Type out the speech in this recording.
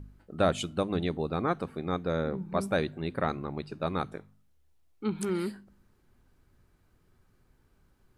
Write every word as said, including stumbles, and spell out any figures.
Да, что-то давно не было донатов, и надо угу. поставить на экран нам эти донаты. Угу.